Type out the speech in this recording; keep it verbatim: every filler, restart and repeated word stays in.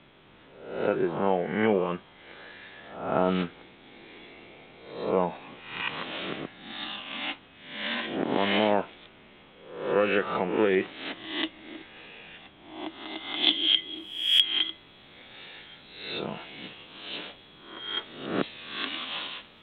that is no new one. And so one more project complete. So